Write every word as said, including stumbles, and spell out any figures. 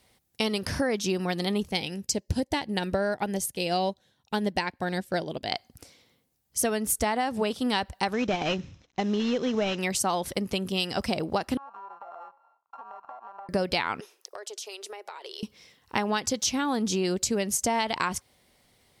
and encourage you more than anything to put that number on the scale on the back burner for a little bit. So instead of waking up every day, immediately weighing yourself and thinking, okay, what can I go down or to change my body? I want to challenge you to instead ask